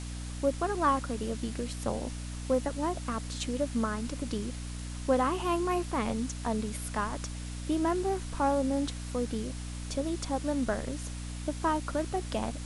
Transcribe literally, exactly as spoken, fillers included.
With what alacrity of eager soul, with what aptitude of mind to the deed, would I hang my friend, Undy Scott, be member of Parliament for the Tillytudlem burghs, if I could but get